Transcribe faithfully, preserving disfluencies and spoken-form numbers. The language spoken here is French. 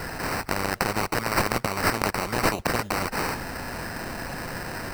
euh, pendant qu'on est envoyé par la chambre de commerce auprès de